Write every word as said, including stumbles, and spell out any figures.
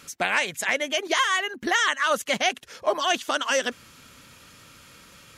bereits einen genialen Plan ausgeheckt, um euch von eurem